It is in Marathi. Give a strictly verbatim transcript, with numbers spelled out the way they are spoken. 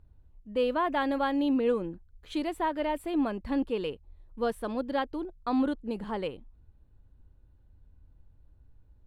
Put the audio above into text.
देवादानवांनी मिळून क्षीरसागराचे मंथन केले व समुद्रातून अमृत निघाले.